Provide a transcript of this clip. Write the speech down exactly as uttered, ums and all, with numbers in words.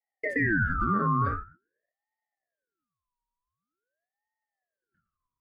Değil mi Emre?